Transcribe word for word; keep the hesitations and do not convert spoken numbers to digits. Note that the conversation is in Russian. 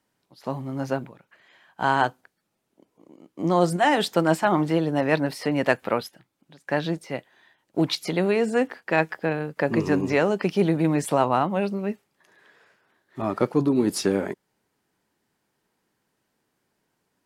условно, на заборах. А, но знаю, что на самом деле, наверное, все не так просто. Расскажите, учите ли вы язык, как, как идет mm-hmm. дело, какие любимые слова, может быть? А, как вы думаете,